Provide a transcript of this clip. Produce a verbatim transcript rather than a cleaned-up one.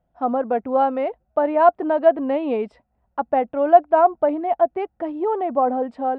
हमर बटुआमे पर्याप्त नगद नहि अछि आ पेट्रोलक दाम पहिने एतेक कहियो नहि बढ़ल छल।